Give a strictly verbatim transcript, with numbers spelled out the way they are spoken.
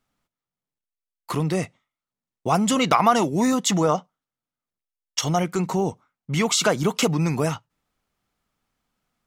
그런데 완전히 나만의 오해였지 뭐야. 전화를 끊고 미옥 씨가 이렇게 묻는 거야.